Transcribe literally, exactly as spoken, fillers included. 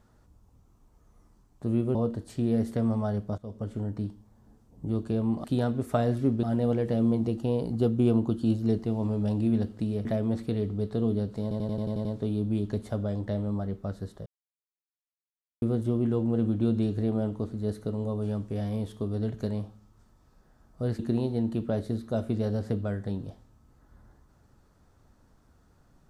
तो व्यूअर बहुत अच्छी है इस टाइम हमारे पास अपॉर्चुनिटी, जो कि हम कि यहाँ पे फाइल्स भी आने वाले टाइम में देखें, जब भी हम कोई चीज़ लेते हैं वो हमें महंगी भी लगती है, टाइम में इसके रेट बेहतर हो जाते हैं, तो ये भी एक अच्छा बाइंग टाइम है हमारे पास इस टाइम। व्यूअर जो भी लोग मेरे वीडियो देख रहे हैं मैं उनको सजेस्ट करूँगा वो यहाँ पे आएँ, इसको विजिट करें और इसकी जिनकी प्राइसेस काफ़ी ज़्यादा से बढ़ रही हैं।